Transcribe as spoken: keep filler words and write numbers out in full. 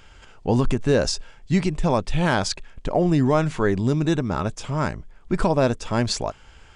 Well, look at this. You can tell a task to only run for a limited amount of time. We call that a time slot.